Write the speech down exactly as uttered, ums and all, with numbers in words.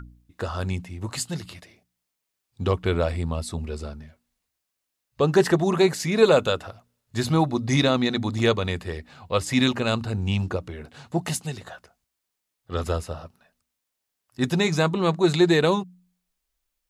کہانی تھی، وہ کس نے لکھی تھی؟ ڈاکٹر راہی معصوم رضا نے۔ پنکج کپور کا ایک سیریل آتا تھا جس میں وہ بدھی رام یعنی بدھیا بنے تھے اور سیریل کا نام تھا نیم کا پیڑ، وہ کس نے لکھا تھا؟ رضا صاحب نے۔ اتنے ایگزامپل میں آپ کو اس لیے دے رہا ہوں